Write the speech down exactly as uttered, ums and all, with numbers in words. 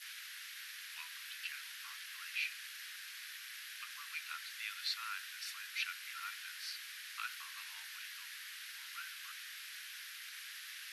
Welcome to general population. But when we got to the other side and it slammed shut behind us, I found the hallway filled with more red